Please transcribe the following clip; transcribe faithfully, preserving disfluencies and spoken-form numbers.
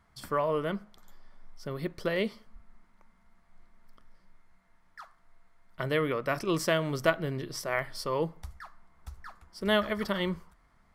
for all of them. So we hit play. And there we go. That little sound was that Ninja Star. So, so now every time